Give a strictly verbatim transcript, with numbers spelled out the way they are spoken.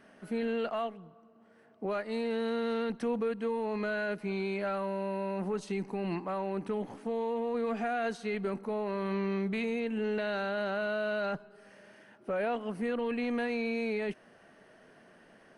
في الأرض وإن تبدوا ما في أنفسكم أو تخفوه يحاسبكم به الله فيغفر لمن يشاء